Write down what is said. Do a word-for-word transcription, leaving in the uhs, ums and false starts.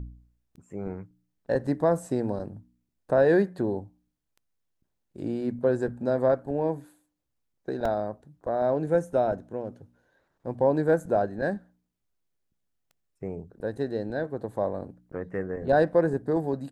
Sim. É tipo assim, mano. Tá eu e tu. E, por exemplo, nós vai pra uma, sei lá, pra universidade, pronto. Vamos pra universidade, né? Sim. Tá entendendo, né, o que eu tô falando? Tô E entendendo. aí, por exemplo, eu vou de